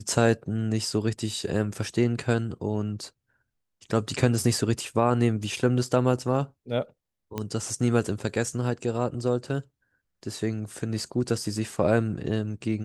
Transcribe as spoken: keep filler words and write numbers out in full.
Zeiten nicht so richtig ähm, verstehen können und ich glaube, die können das nicht so richtig wahrnehmen, wie schlimm das damals war Ja, und dass es niemals in Vergessenheit geraten sollte. Deswegen finde ich es gut, dass die sich vor allem ähm, gegen